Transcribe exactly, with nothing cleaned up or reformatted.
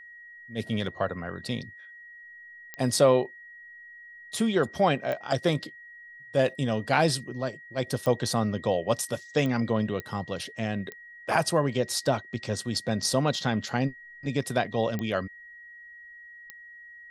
making it a part of my routine. And so to your point, I, I think that, you know, guys would like, like to focus on the goal. What's the thing I'm going to accomplish? And that's where we get stuck, because we spend so much time trying to get to that goal, and we are